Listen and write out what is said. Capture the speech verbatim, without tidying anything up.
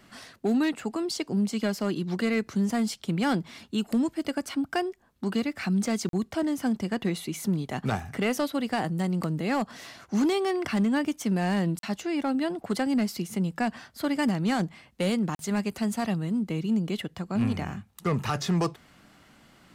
몸을 조금씩 움직여서 이 무게를 분산시키면 이 고무 패드가 잠깐 무게를 감지하지 못하는 상태가 될 수 있습니다. 네. 그래서 소리가 안 나는 건데요. 운행은 가능하겠지만 자주 이러면 고장이 날 수 있으니까 소리가 나면 맨 마지막에 탄 사람은 내리는 게 좋다고 합니다. 음, 그럼 닫힌 버튼